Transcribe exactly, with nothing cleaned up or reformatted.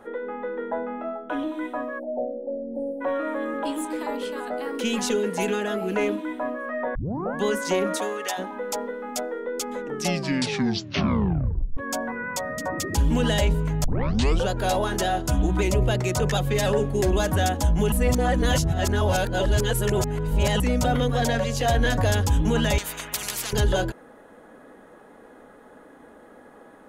King Sean Zero langu name Boss James Choda D J Shows Mu life Zwakawanda upenyu pageto pafea huku rwadza Mulsina nash anawaka zvanga solo Fia simba mangwana vichanaka Mu life unosanga zwaka